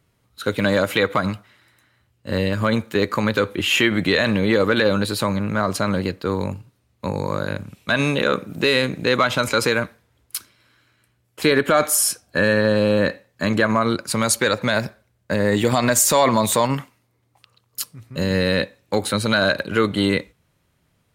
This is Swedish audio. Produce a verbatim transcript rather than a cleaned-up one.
ska kunna göra fler poäng. Eh, har inte kommit upp i tjugo ännu, gör väl det under säsongen med all sannolikhet. Och, och, eh, men ja, det, det är bara en känsla att se det. Tredje plats, eh, en gammal som jag har spelat med, eh, Johannes Salmonsson. Mm-hmm. Eh, också en sån där ruggig